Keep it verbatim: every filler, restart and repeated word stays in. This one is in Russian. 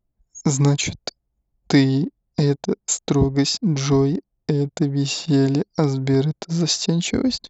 Значит, ты — это строгость, Джой — это веселье, а Сбер — это застенчивость?